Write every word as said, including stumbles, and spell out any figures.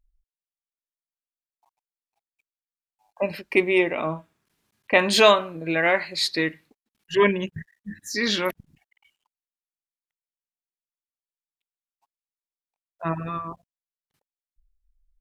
الكبير اه. كان جون اللي رايح يشتري. جوني. سي جون. اه.